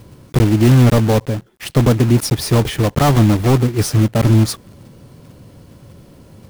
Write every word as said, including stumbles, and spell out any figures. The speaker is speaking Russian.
проведению работы, чтобы добиться всеобщего права на воду и санитарные услуги.